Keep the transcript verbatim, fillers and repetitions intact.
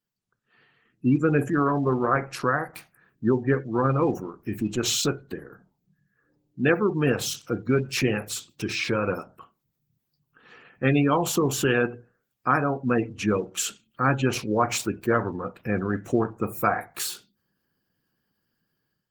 Even if you're on the right track, you'll get run over if you just sit there. Never miss a good chance to shut up. And he also said, I don't make jokes. I just watch the government and report the facts.